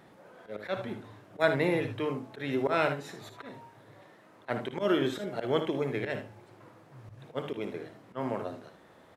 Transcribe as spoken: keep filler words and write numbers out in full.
You're happy. One nil, two, three, one. It's okay. And tomorrow you say, I want to win the game. I want to win the game. No more than that.